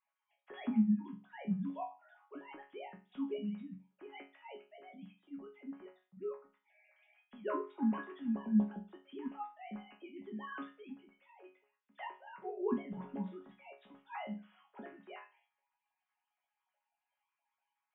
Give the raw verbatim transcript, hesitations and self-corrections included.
ohne Wunsch und Geld zu fallen. Und das ist ja